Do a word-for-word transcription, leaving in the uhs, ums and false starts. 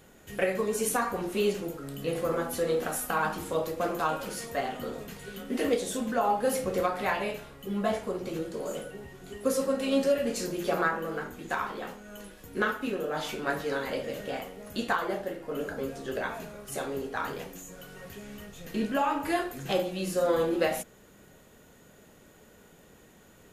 Perché come si sa con Facebook le informazioni tra stati, foto e quant'altro si perdono, mentre invece sul blog si poteva creare un bel contenitore. Questo contenitore ho deciso di chiamarlo Napp Italia. Nappi ve lo lascio immaginare perché Italia per il collocamento geografico, siamo in Italia. Il blog è diviso in diversi